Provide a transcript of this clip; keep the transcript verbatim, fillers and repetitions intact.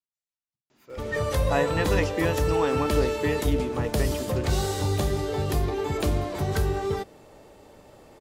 I have never experienced snow and want to experience it with my grandchildren.